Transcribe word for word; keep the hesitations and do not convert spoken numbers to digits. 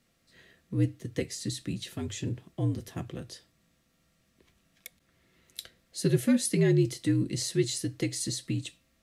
with the text-to-speech function on the tablet. So the first thing I need to do is switch the text-to-speech